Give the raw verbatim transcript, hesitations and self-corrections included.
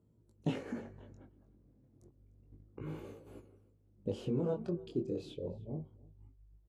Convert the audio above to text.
暇な時でしょ。